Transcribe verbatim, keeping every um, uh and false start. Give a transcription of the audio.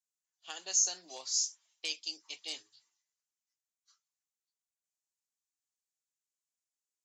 Henderson was taking it in.